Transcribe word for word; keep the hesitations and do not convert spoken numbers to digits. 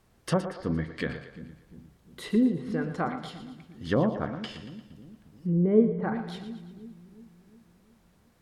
Tack så mycket. Tusen tack. Ja, tack. Nej, tack.